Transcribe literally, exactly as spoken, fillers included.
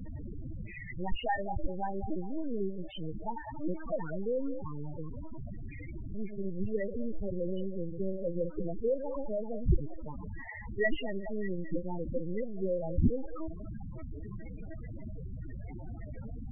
lasciare trovare la in città e quando impari distribuire informalmente il genere del creatore a cosa stessa, lasciando quindi trovare per meglio la